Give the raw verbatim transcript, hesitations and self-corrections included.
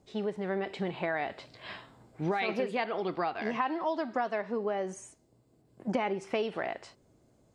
he was never meant to inherit. Right, so, his, so he had an older brother. He had an older brother who was Daddy's favorite.